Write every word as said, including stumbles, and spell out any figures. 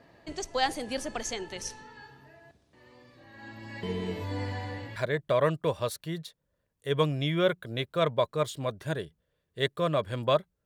puedan sentirse presentes. ଠାରେ Toronto Huskies ଏବଂ New York Knickerbockers ମଧ୍ୟରେ ଏକ ନଭେମ୍ବର